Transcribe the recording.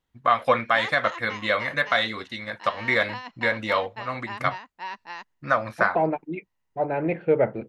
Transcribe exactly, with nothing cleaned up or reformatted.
บางคนไปแค่แบบเทอมเดียวเนี้ยได้ไปอยู่จริงอะสองเดือนเดือนเดียวต้องบินกลับน่าสงเพราะสารตอนนั้นนี่ตอนนั้นนี่คือแบบ